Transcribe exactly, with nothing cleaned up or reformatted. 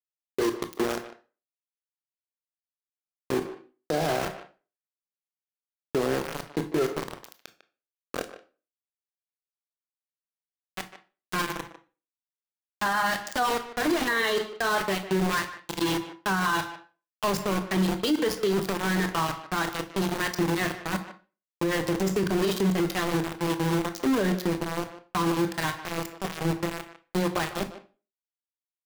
berikutnya kita boleh berpikir Uh, so earlier I thought that you might be uh, also finding interesting to learn about projects in Latin America, where the existing conditions and challenges may be more similar to the common characteristics of the new Bible.